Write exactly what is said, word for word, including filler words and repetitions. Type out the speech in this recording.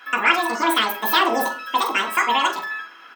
of Rogers and Hammerstein, The Sound of Music, presented by Salt River Electric.